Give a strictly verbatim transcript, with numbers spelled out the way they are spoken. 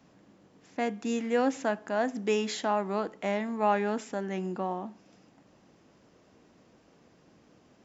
Fidelio Circus Bayshore Road and Royal Selangor